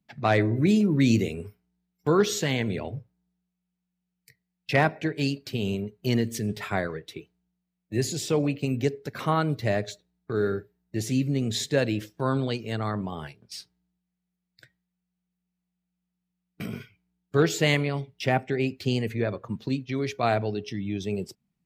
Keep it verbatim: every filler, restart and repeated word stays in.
by rereading First Samuel chapter eighteen in its entirety. This is so we can get the context for this evening's study firmly in our minds. First Samuel chapter eighteen, if you have a complete Jewish Bible that you're using, it's